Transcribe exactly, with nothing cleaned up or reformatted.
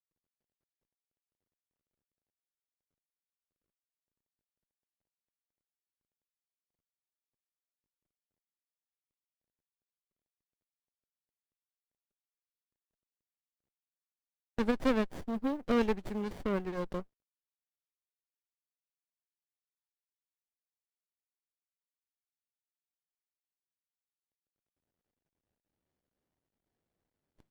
Evet, evet. Hı hı. Öyle bir cümle söylüyordu.